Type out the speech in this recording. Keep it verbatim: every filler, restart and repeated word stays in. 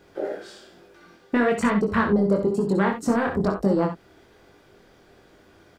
Maritime Department Deputy Director, Doctor Yap.